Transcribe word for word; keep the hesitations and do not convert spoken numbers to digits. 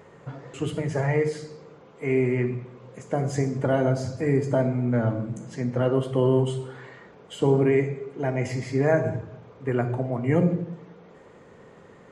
Sus mensajes eh, están, centradas, eh, están um, centrados todos sobre la necesidad de la comunión